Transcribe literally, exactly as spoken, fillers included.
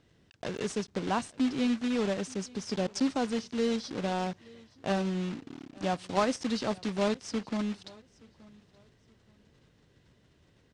Also ist es belastend irgendwie oder ist es, bist du da zuversichtlich oder ähm, ja, freust du dich auf die Volt-Zukunft?